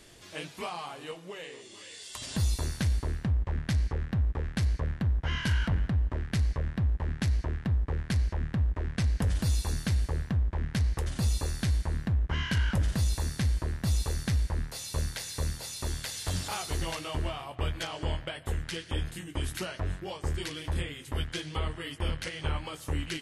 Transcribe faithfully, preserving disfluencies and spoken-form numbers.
and fly away. Get into this track, walk still engaged within my rage, the pain I must release.